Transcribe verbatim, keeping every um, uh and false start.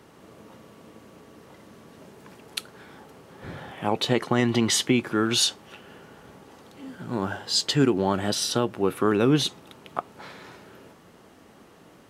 Altec Landing speakers. Oh, it's two to one, has subwoofer. Those